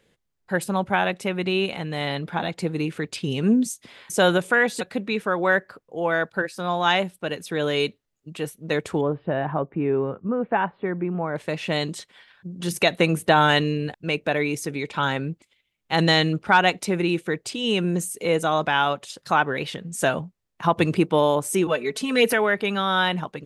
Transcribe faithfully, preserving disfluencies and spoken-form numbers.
personal productivity and then productivity for teams. So the first could be for work or personal life, but it's really just their tools to help you move faster, be more efficient, just get things done, make better use of your time. And then productivity for teams is all about collaboration. So helping people see what your teammates are working on, helping